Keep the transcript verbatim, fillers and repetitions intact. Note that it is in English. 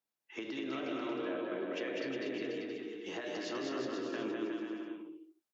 He did not know that by rejecting the gift, he had dishonored the family.